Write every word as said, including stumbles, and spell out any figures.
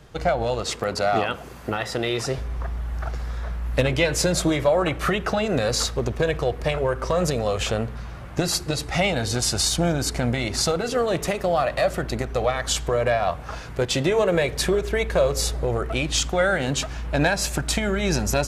Look how well this spreads out. Yeah, nice and easy. And again, since we've already pre-cleaned this with the Pinnacle Paintwork Cleansing Lotion, this, this paint is just as smooth as can be. So it doesn't really take a lot of effort to get the wax spread out. But you do want to make two or three coats over each square inch, and that's for two reasons. That's